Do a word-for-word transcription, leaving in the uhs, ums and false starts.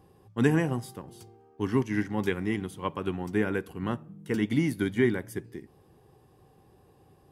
En dernière instance, au jour du jugement dernier, il ne sera pas demandé à l'être humain quelle Église de Dieu il a acceptée.